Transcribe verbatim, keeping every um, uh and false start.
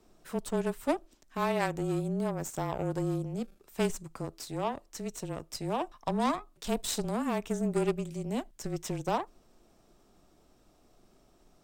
fotoğrafı her yerde yayınlıyor, mesela orada yayınlayıp Facebook'a atıyor, Twitter'a atıyor. Ama caption'ı herkesin görebildiğini Twitter'da